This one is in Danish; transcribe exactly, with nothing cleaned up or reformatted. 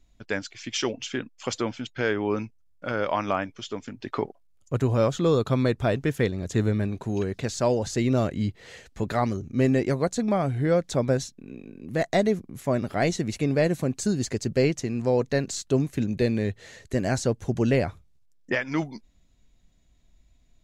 danske fiktionsfilm fra stumfilmsperioden øh, online på stumfilm punktum d k. Og du har også lovet at komme med et par anbefalinger til, hvad man kunne kaste sig over senere i programmet. Men jeg kunne godt tænke mig at høre, Thomas, hvad er det for en rejse, vi skal ind? Hvad er det for en tid, vi skal tilbage til, hvor dansk stumfilm den, den er så populær? Ja, nu